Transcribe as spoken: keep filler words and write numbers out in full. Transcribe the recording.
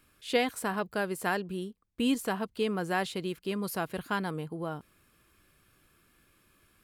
شیخ صاحب کا وصال بھی پیر صاحب کے مزار شریف کے مسافر خانہ میں ہوا ۔